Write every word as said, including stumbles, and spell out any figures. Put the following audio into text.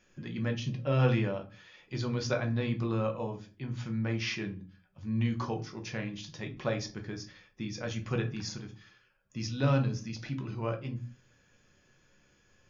that you mentioned earlier is almost that enabler of information, of new cultural change to take place, because these, as you put it, these sort of these learners, these people who are in